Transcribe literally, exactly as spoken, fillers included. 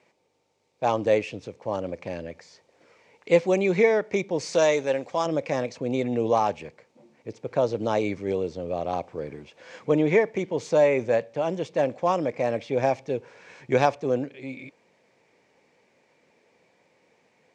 foundations of quantum mechanics. If when you hear people say that in quantum mechanics we need a new logic, it's because of naive realism about operators. When you hear people say that to understand quantum mechanics you have to, you have to,